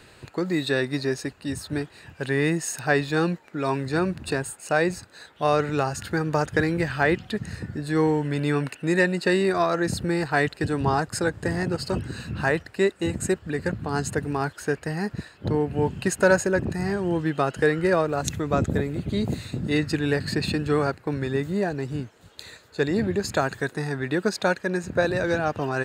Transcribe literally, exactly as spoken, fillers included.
आपको दी जाएगी, जैसे कि इसमें race, high jump, long jump, chest size और लास्ट में हम बात करेंगे हाइट, जो मिनिमम कितनी रहनी चाहिए। और इसमें हाइट के जो मार्क्स लगते हैं दोस्तों, हाइट के एक से लेकर पाँच तक मार्क्स रहते हैं, तो वो किस तरह से लगते हैं वो भी बात करेंगे। और लास्ट में बात करेंगे कि एज रिलैक्सेशन जो आपको मिलेगी या नहीं। चलिए वीडियो स्टार्ट करते हैं। वीडियो को स्टार्ट करने से पहले अगर आप हमारे